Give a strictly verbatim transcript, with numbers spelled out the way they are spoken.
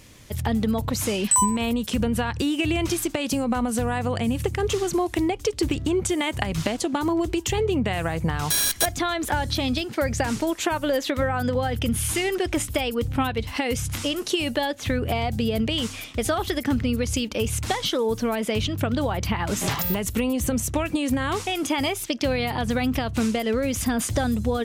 and democracy. Many Cubans are eagerly anticipating Obama's arrival, and if the country was more connected to the internet, I bet Obama would be trending there right now. But times are changing. For example, travelers from around the world can soon book a stay with private hosts in Cuba through Airbnb. It's after the company received a special authorization from the White House. Let's bring you some sport news now. In tennis, Victoria Azarenka from Belarus has stunned world